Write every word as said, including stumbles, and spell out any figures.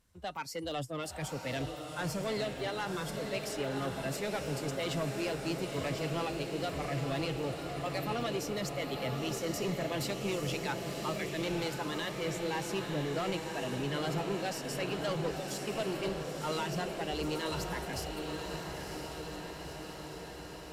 trenta per cent de les dones que superen. En segon lloc hi ha la mastopèxia, una operació que consisteix a omplir el pit i corregir-ne la caiguda per rejovenir-lo. Pel que fa a la medicina estètica, és a dir, sense intervenció quirúrgica, el tractament més demanat és l'àcid hialurònic per eliminar les arrugues, seguit del botox i per últim el làser per eliminar les taques.